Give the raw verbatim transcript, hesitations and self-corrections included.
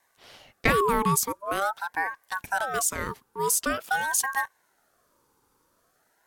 I noticed with many people, including myself, we start feeling something.